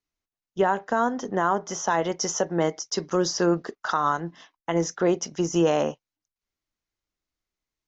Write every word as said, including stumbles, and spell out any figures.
Yarkand now decided to submit to Burzug Khan and his great vizier.